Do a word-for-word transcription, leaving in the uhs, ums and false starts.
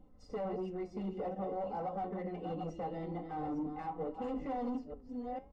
So we received a total of one hundred eighty-seven um, applications.